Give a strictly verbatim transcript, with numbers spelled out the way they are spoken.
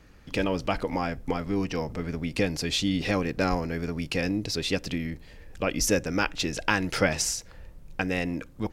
weekend, I was back at my, my real job over the weekend. So she held it down over the weekend. So she had to do, like you said, the matches and press, and then